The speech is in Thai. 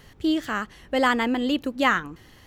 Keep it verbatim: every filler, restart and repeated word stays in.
พี่คะเวลานั้นมันรีบทุกอย่าง